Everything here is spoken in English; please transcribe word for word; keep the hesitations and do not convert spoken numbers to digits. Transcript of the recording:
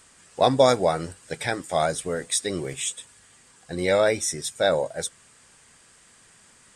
One by one the campfires were extinguished, and the oases fell as